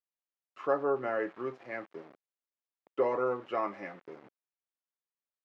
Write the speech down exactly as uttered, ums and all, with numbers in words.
Trevor married Ruth Hampton, daughter of John Hampton.